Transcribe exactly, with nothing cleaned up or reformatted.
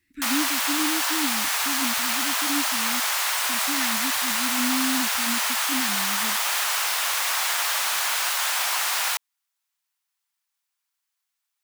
फारनैबो खामानि समाव गुबुन थागिरिफोरनि सायाव सासे आइजो थागिरिनि मोखामोखि खोनानाया हो।